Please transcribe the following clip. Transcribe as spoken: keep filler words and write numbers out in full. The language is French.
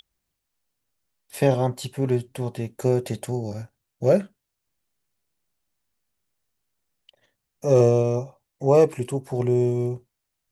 Faire un petit peu le tour des côtes et tout, ouais. Ouais? Euh, ouais, plutôt pour le,